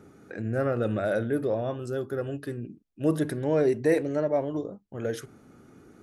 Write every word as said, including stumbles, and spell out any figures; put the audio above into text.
ان انا لما اقلده او اعمل زيه كده ممكن مدرك ان هو يتضايق من اللي انا بعمله ده ولا يشوف؟